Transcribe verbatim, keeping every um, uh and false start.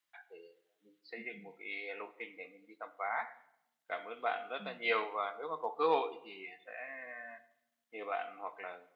để mình xây dựng một cái lộ trình để mình đi khám phá. Cảm ơn bạn rất là nhiều, và nếu mà có cơ hội thì sẽ nhờ bạn hoặc là